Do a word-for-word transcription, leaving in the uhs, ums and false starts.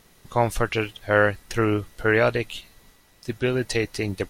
comforted her through periodic debilitating depression.